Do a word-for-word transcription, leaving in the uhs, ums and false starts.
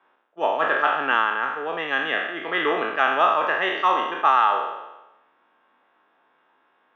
เขาบอกว่าจะพัฒนานะเพราะว่าไม่งั้นเนี่ยพี่ก็ไม่รู้เหมือนกันว่าเขาจะให้เข้าอีกหรือเปล่า